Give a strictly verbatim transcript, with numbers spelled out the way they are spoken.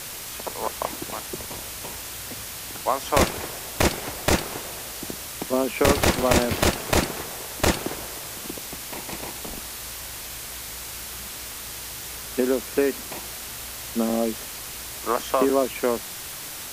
One shot. One shot, one M. Hello, play. Nice. Last shot. He was shot.